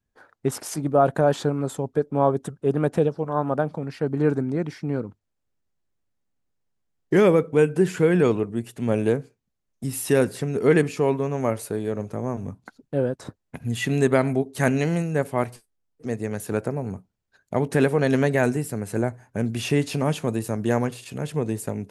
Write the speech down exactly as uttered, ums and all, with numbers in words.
eskisi gibi arkadaşlarımla sohbet muhabbeti elime telefonu almadan konuşabilirdim diye düşünüyorum. Ya bak bende şöyle olur büyük ihtimalle. Hissiyat. Şimdi öyle bir şey olduğunu varsayıyorum, tamam mı? Evet. Şimdi ben bu kendimin de fark etmediği mesela, tamam mı? Ya bu telefon elime geldiyse mesela, ben bir şey için açmadıysam, bir amaç için açmadıysam